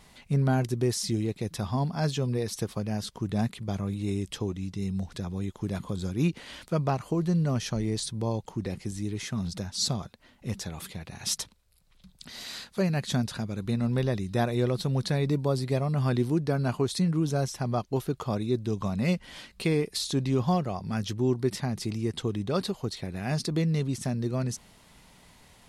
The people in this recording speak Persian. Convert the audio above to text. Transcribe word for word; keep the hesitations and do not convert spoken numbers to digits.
این مرد به سی و یک اتهام از جمله استفاده از کودک برای تولید محتوای کودک‌آزاری و برخورد ناشایست با کودک زیر شانزده سال اعتراف کرده است. و اینک چند خبر بین‌المللی. در ایالات متحده بازیگران هالیوود در نخستین روز از توقف کاری دوگانه که استودیوها را مجبور به تعطیلی تولیدات خود کرده است، به نویسندگان